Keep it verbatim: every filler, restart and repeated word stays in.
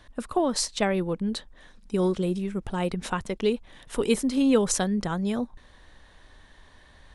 "Of course, Jerry wouldn't," the old lady replied emphatically, "for isn't he your son Daniel?"